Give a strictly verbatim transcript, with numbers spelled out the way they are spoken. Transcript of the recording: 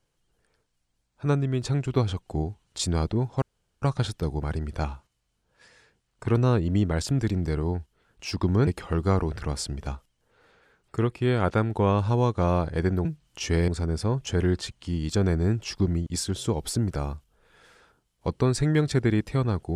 하나님이 창조도 하셨고 진화도 허락하셨다고 말입니다. 그러나 이미 말씀드린 대로 죽음은 결과로 들어왔습니다. 그렇기에 아담과 하와가 에덴 동 죄의 동산에서 죄를 짓기 이전에는 죽음이 있을 수 없습니다. 어떤 생명체들이 태어나고